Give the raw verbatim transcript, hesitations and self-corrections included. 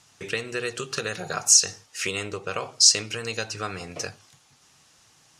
prendere tutte le ragazze, finendo però sempre negativamente.